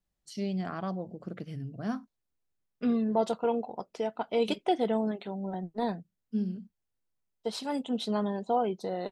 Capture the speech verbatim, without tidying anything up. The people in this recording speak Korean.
주인을 알아보고 그렇게 되는 거야? 음, 맞아. 그런 것 같아. 약간 아기 때 데려오는 경우에는 응, 이제 시간이 좀 지나면서 이제